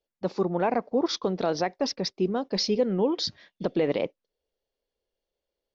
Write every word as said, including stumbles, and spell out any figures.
de formular recurs contra els actes que estime que siguen nuls de ple dret.